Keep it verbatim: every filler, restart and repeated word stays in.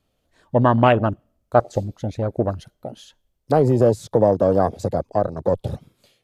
oman maailman katsomuksensa ja kuvansa kanssa. Näin siis Esko Valtao ja sekä Arno Kotro.